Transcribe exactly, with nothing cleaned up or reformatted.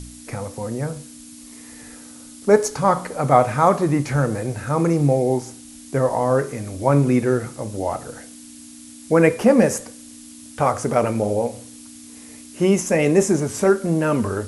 California. Let's talk about how to determine how many moles there are in one liter of water. When a chemist talks about a mole, he's saying this is a certain number